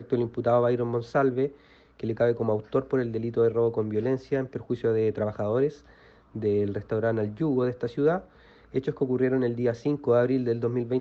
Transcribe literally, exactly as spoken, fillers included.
El imputado Byron Monsalve, que le cabe como autor por el delito de robo con violencia en perjuicio de trabajadores del restaurante Al Yugo de esta ciudad, hechos que ocurrieron el día cinco de abril del dos mil veinte.